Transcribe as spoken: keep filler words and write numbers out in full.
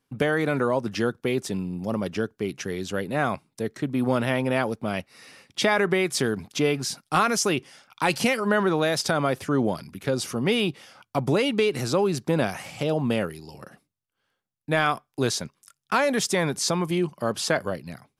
buried under all the jerk baits in one of my jerk bait trays right now. There could be one hanging out with my chatterbaits or jigs. Honestly, I can't remember the last time I threw one, because for me, a blade bait has always been a Hail Mary lure. Now, listen, I understand that some of you are upset right now.